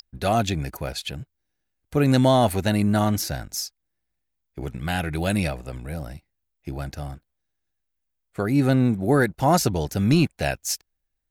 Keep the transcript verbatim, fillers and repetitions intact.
dodging the question, putting them off with any nonsense. It wouldn't matter to any of them, really, he went on. For even were it possible to meet that st-